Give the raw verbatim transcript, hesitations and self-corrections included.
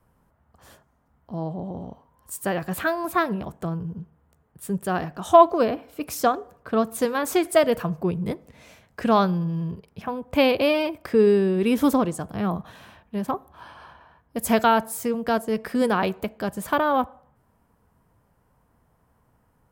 어, 진짜 약간 상상의 어떤 진짜 약간 허구의 픽션? 그렇지만 실제를 담고 있는 그런 형태의 글이 소설이잖아요. 그래서 제가 지금까지 그 나이 때까지 살아왔